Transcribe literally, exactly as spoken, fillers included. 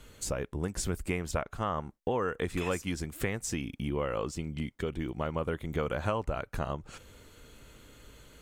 site, link smith games dot com, or if you yes. like using fancy U R Ls, you can go to my mother can go to hell dot com.